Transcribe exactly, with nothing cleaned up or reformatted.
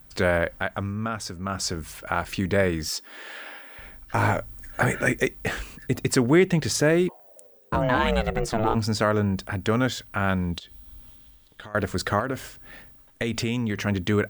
uh, a massive, massive uh, few days. Uh, I mean, like, it, it, it's a weird thing to say. Oh nine, it had been so long since Ireland had done it, and Cardiff was Cardiff. eighteen, you're trying to do it